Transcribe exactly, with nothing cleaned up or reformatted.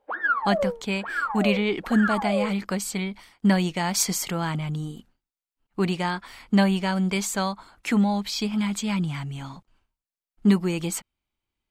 어떻게 우리를 본받아야 할 것을 너희가 스스로 아나니 우리가 너희 가운데서 규모 없이 행하지 아니하며 누구에게서